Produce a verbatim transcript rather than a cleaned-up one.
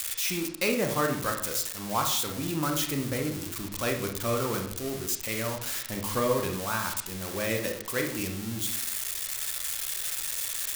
She ate a hearty breakfast and watched a wee munchkin baby who played with Toto and pulled his tail and crowed and laughed in a way that greatly amused her.